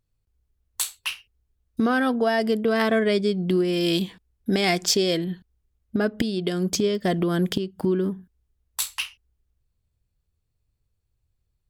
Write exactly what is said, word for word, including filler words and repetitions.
Mon ogwa gidwaro rec i dwe me acel ma pii dong tye ka dwon ki i kulu.